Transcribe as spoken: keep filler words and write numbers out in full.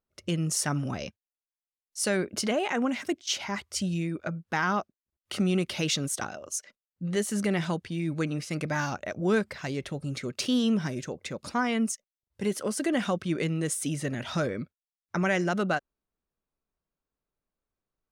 in some way. So today I want to have a chat to you about communication styles. This is going to help you when you think about at work, how you're talking to your team, how you talk to your clients, but it's also going to help you in this season at home. And what I love about